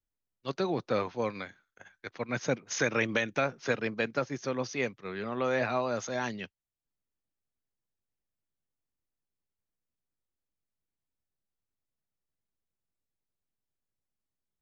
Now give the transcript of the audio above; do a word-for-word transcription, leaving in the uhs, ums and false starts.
¿No te gusta Fortnite? Que Fortnite se, se reinventa, se reinventa así solo siempre. Yo no lo he dejado de hace años.